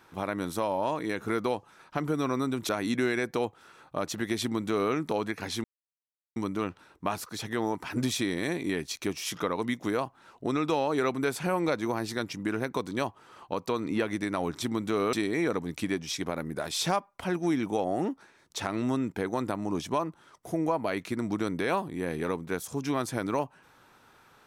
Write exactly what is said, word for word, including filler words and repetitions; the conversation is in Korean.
바라면서 예 그래도 한편으로는 좀 자 일요일에 또 어, 집에 계신 분들 또 어딜 가신 분들 마스크 착용은 반드시 예 지켜주실 거라고 믿고요. 오늘도 여러분들 사연 가지고 한 시간 준비를 했거든요. 어떤 이야기들이 나올지 분들 여러분 기대해 주시기 바랍니다. 샵 팔구일공 장문 백 원 단문 오십 원 콩과 마이키는 무료인데요. 예 여러분들의 소중한 사연으로